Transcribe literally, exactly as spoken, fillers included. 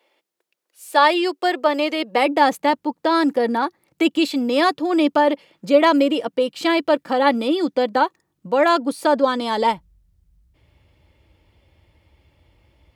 साई उप्पर बने दे बैड्ड आस्तै भुगतान करना ते किश नेहा थ्होने पर जेह्ड़ा मेरी अपेक्षाएं पर खरा नेईं उतरदा, बड़ा गुस्सा दोआने आह्‌ला ऐ।